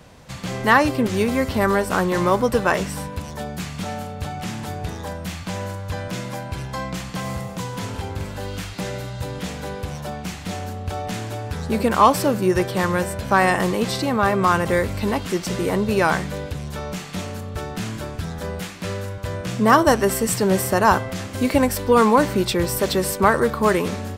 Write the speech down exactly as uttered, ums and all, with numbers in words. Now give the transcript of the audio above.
Now you can view your cameras on your mobile device. You can also view the cameras via an H D M I monitor connected to the N V R. Now that the system is set up, you can explore more features such as smart recording,